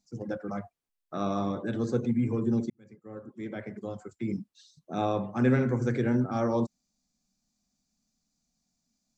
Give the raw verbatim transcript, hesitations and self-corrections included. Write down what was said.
for that product. Uh, that was a T B whole genome sequencing product way back in two thousand fifteen. Uh, Anirban and Professor Kiran are also